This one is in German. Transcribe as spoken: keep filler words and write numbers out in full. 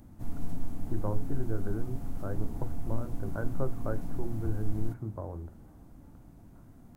Die Baustile der Villen zeigen oftmals den Einfallsreichtum wilhelminischen Bauens.